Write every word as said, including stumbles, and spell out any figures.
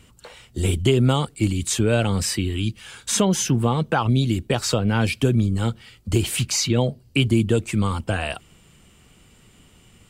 Les déments et les tueurs en série sont souvent parmi les personnages dominants des fictions et des documentaires.